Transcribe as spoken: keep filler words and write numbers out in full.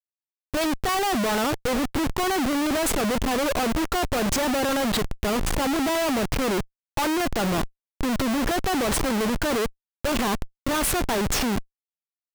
ହେନ୍ତାଳ ବଣ ଏହି ତ୍ରିକୋଣଭୂମିର ସବୁଠାରୁ ଅଧିକ ପର୍ଯ୍ୟାବରଣଯୁକ୍ତ ସମୁଦାୟ ମଧ୍ୟରୁ ଅନ୍ୟତମ, କିନ୍ତୁ ବିଗତ ବର୍ଷଗୁଡ଼ିକରେ ଏହା ହ୍ରାସ ପାଇଛି।